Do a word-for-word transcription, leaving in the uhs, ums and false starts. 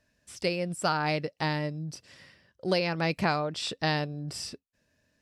stay inside and lay on my couch and